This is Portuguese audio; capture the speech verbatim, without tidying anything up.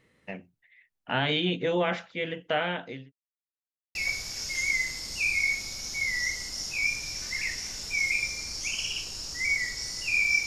É. Aí eu acho que ele tá. Ele...